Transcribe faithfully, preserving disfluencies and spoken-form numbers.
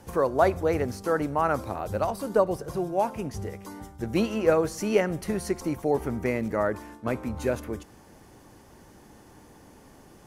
For a lightweight and sturdy monopod that also doubles as a walking stick, the V E O C M two sixty-four from Vanguard might be just what you